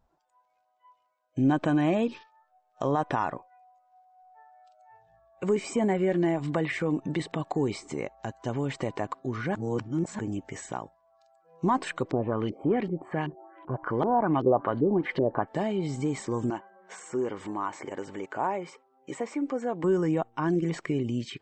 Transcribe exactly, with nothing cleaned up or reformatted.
Натанаэль Латару. Вы все, наверное, в большом беспокойстве от того, что я так ужасно не писал. Матушка, пожалуй, сердится, а Клара могла подумать, что я катаюсь здесь, словно сыр в масле, развлекаюсь, и совсем позабыл ее ангельское личико,